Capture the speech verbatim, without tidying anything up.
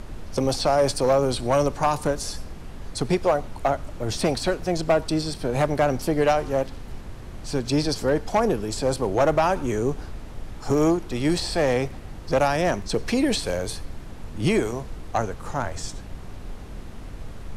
the Messiah is to others, one of the prophets. So people are, are, are saying certain things about Jesus, but they haven't got him figured out yet. So Jesus very pointedly says, but what about you? Who do you say that I am? So Peter says, you are the Christ.